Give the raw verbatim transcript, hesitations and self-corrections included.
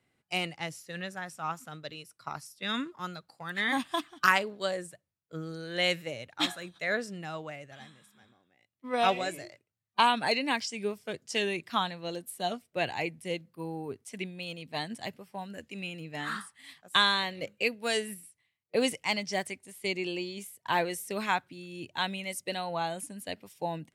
And as soon as I saw somebody's costume on the corner, I was livid. I was like, there's no way that I missed my moment. Right. How was it? Um, I didn't actually go for, to the carnival itself, but I did go to the main event. I performed at the main event. And funny. it was it was energetic to say the least. I was so happy. I mean, it's been a while since I performed